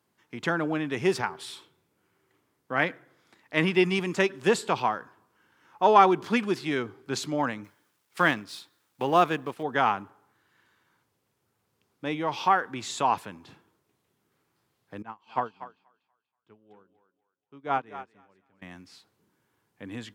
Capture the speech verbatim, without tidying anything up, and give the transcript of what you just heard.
He turned and went into his house, right? And he didn't even take this to heart. Oh, I would plead with you this morning, friends, beloved before God, may your heart be softened and not hardened toward who God is and what He commands and His